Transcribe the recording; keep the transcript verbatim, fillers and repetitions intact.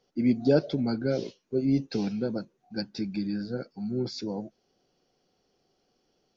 Ibi byatumaga bitonda bagategereza umunsi wo